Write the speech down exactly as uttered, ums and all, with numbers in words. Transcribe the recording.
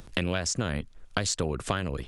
And last night, I stole it finally.